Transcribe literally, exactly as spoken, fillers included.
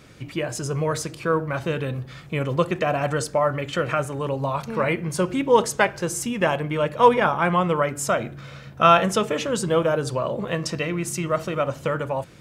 E P S is a more secure method, and you know, to look at that address bar and make sure it has a little lock, yeah. right? And so people expect to see that and be like, oh yeah, I'm on the right site. Uh, and so phishers know that as well. And today we see roughly about a third of all